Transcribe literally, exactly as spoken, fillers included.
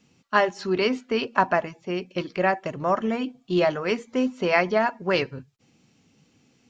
Al sureste aparece el cráter Morley y al oeste se halla Webb.